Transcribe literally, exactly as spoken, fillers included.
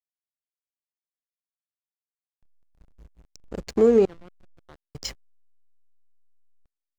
От мумии можно говорить.